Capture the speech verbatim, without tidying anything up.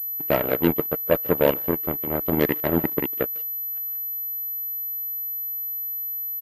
L'Italia ha vinto per quattro volte il campionato americano di cricket.